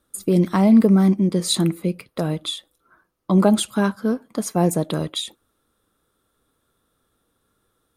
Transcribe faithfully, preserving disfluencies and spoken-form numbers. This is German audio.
ist wie in allen Gemeinden des Schanfigg Deutsch. Umgangssprache das Walserdeutsch.